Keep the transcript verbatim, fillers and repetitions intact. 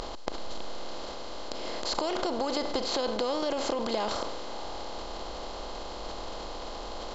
сколько будет пятьсот долларов в рублях